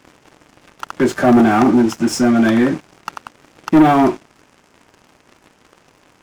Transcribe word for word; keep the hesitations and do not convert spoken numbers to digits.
is coming out and it's disseminated. You know,